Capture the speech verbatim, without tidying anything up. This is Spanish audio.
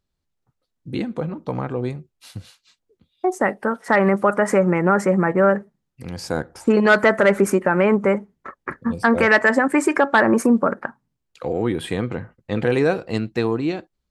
Bien, pues, ¿no? Tomarlo bien. Exacto. O sea, y no importa si es menor, si es mayor, Exacto, si no te atrae físicamente. Aunque la exacto. atracción física para mí sí importa. Obvio, siempre. En realidad, en teoría.